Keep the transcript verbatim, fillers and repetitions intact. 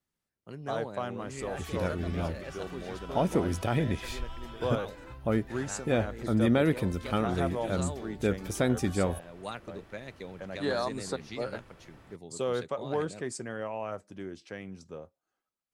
I didn't know. I find myself struggling to build more than I thought it was Danish. But I, yeah, and the Americans apparently, um, the percentage of yeah, on the same, so if worst case scenario, all I have to do is change the